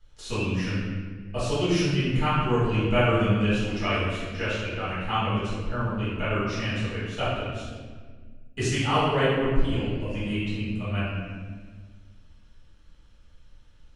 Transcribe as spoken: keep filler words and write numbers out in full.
Solution. A solution incomparably better than this which I have suggested on account of its apparently better chance of acceptance is the outright repeal of the eighteenth Amendment.